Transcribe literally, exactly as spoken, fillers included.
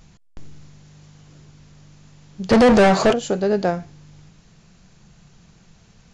Да-да-да, хорошо, да-да-да.